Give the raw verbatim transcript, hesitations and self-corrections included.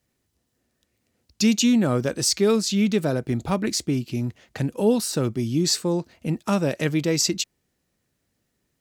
Did you know that the skills you develop in public speaking can also be useful in other everyday situations?